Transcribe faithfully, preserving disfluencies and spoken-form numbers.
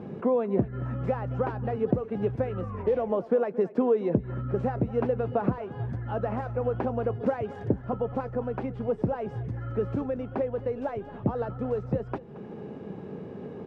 Screwing you, got dropped, now you're broken, you're famous. It almost feel like there's two of you, cause half of you living for hype, other half know it come with a price. Humble pie, come and get you a slice, cause too many pay with their life. All I do is just